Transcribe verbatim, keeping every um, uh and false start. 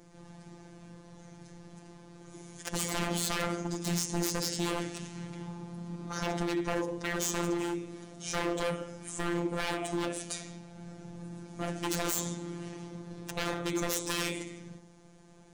If you observe the distances here, hardly both pairs of the shoulder from right to left, but because, but because they